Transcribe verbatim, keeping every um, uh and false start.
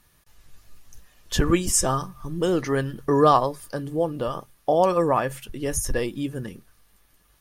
Teresa, Mildred, Ralph and Wanda all arrived yesterday evening.